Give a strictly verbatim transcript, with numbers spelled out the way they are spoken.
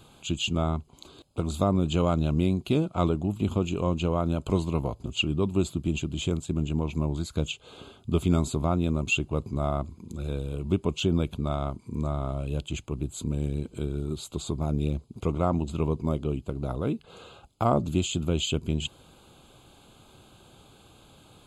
liczyć na tak zwane działania miękkie, ale głównie chodzi o działania prozdrowotne, czyli do dwudziestu pięciu tysięcy będzie można uzyskać dofinansowanie na przykład na wypoczynek, na, na jakieś powiedzmy stosowanie programu zdrowotnego i tak dalej, a dwieście dwadzieścia pięć